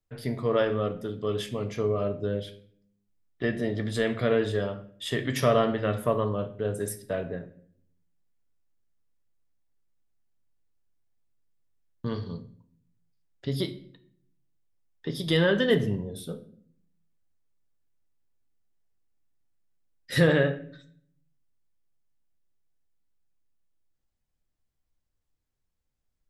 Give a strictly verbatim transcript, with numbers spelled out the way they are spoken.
Erkin Koray vardır, Barış Manço vardır. Dediğin gibi Cem Karaca, şey Üç Haramiler falan var biraz eskilerde. Hı hı. Peki peki genelde ne dinliyorsun?